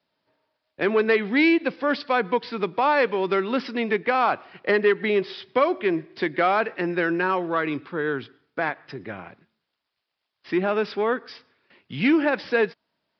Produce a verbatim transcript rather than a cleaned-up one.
And when they read the first five books of the Bible, they're listening to God, and they're being spoken to God, and they're now writing prayers back to God. See how this works? You have said